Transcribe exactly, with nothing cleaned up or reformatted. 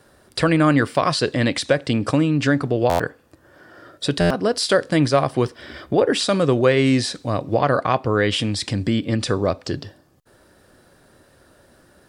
turning on your faucet and expecting clean, drinkable water. So Todd, let's start things off with what are some of the ways uh, water operations can be interrupted?